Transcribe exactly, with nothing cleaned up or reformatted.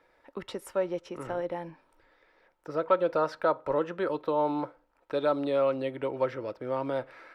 učit svoje děti mm. celý den. Ta základní otázka, proč by o tom teda měl někdo uvažovat? My máme